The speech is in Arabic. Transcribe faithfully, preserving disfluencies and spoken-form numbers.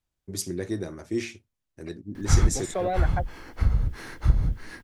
بسم الله كده، ما فيش يعني، لسه لسه. بص هو بقى انا